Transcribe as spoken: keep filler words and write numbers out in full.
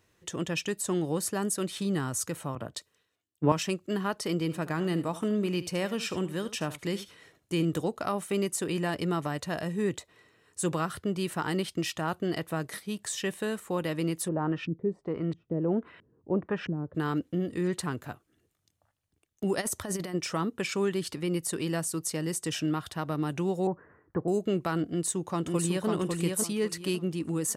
Unterstützung Russlands und Chinas gefordert. Washington hat in den vergangenen Wochen militärisch und wirtschaftlich den Druck auf Venezuela immer weiter erhöht. So brachten die Vereinigten Staaten etwa Kriegsschiffe vor der venezolanischen Küste in Stellung und beschlagnahmten Öltanker. U S-Präsident Trump beschuldigt Venezuelas sozialistischen Machthaber Maduro, Drogenbanden zu kontrollieren, zu kontrollieren und gezielt gegen die U S